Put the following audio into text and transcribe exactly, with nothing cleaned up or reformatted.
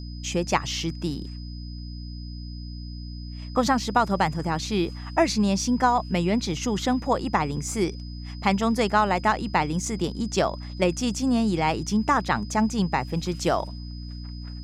学甲师弟。工商时报头版头条是二十年新高，美元指数升破一百零四，盘中最高来到一百零四点一九，累计今年以来已经大涨将近百分之九。